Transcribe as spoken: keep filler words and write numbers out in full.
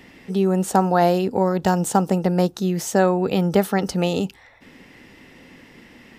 you in some way or done something to make you so indifferent to me.